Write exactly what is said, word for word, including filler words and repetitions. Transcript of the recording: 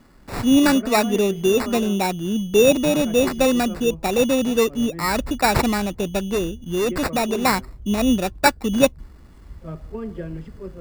ಶ್ರೀಮಂತವಾಗಿರೋ ದೇಶಗಳಿಂದಾಗಿ ಬೇರೆ ಬೇರೆ ದೇಶಗಳ ಮಧ್ಯೆ ತಲೆದೋರಿರೋ ಈ ಆರ್ಥಿಕ ಅಸಮಾನತೆ ಬಗ್ಗೆ ಯೋಚಿಸಿದಾಗೆಲ್ಲ ನನ್ನ ರಕ್ತ ಕುದಿಯತ್ತೆ.